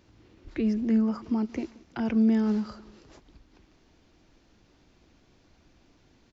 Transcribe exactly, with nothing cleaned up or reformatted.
пизды лохматый армянах